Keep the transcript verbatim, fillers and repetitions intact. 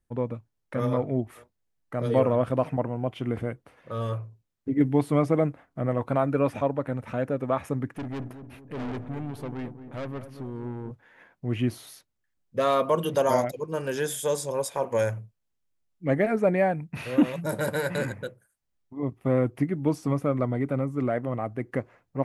الموضوع ده كان اه. موقوف، كان بره ايوه. واخد احمر من الماتش اللي فات. اه. تيجي تبص مثلا، انا لو كان عندي راس حربة كانت حياتي هتبقى احسن بكتير جدا. الاتنين مصابين، هافرتس و... وجيسوس. ده برضو ده لو اعتبرنا ان جيسوس اصلا راس حربة يعني. فمجازا يعني. اه. فتيجي تبص مثلا لما جيت انزل لعيبه من على الدكه،